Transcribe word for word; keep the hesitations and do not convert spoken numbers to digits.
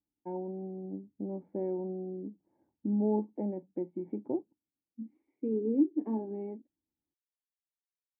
a un, no sé, un mood en específico. Sí, a ver.